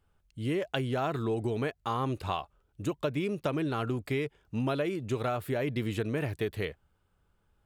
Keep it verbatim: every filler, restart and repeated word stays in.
یہ عیار لوگوں میں عام تھا جو قدیم تمل ناڈو کے ملئی جغرافیائی ڈویژن میں رہتے تھے۔